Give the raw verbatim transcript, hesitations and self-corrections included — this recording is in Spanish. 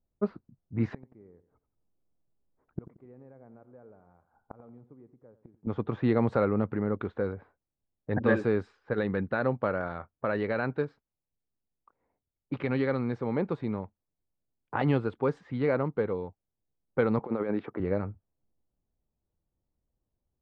Pues dicen que lo que querían era ganarle a la, a la Unión Soviética, decir, nosotros sí llegamos a la Luna primero que ustedes. Ándale. Entonces se la inventaron para, para llegar antes y que no llegaron en ese momento, sino años después sí llegaron, pero, pero no cuando habían dicho que llegaron.